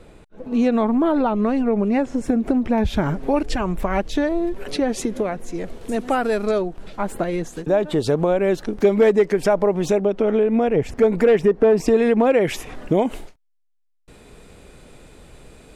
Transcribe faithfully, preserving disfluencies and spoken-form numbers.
E normal la noi în România să se întâmple așa. Orice am face, aceeași situație. Ne pare rău. Asta este. Da, ce să măresc? Când vede că se apropie sărbătorile, mărești. Când crește pensiile, mărești. Nu?